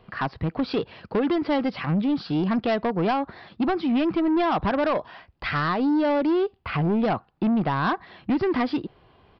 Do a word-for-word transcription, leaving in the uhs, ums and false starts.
가수 백호씨, 골든차일드 장준씨 함께 할 거고요. 이번 주 유행템은요, 바로바로 다이어리 달력입니다. 요즘 다시